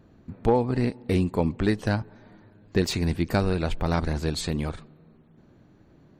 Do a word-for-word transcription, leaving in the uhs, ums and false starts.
pobre e incompleta del significado de las palabras del Señor.